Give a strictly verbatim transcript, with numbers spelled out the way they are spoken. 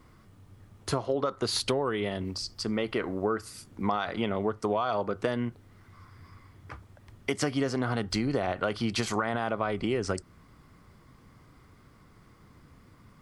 to hold up the story and to make it worth my, you know, worth the while. But then it's like he doesn't know how to do that. Like he just ran out of ideas. Like